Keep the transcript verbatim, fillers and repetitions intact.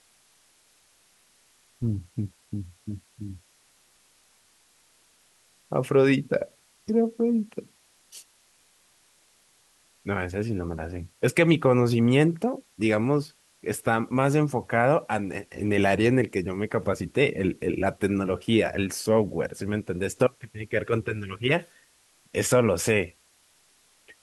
Mm, mm, mm, mm, mm. Afrodita. Era Afrodita. No, esa sí no me la sé. Es que mi conocimiento, digamos, está más enfocado en, en el área en el que yo me capacité, el, el- la tecnología, el software, ¿sí me entendés? Todo lo que tiene que ver con tecnología, eso lo sé.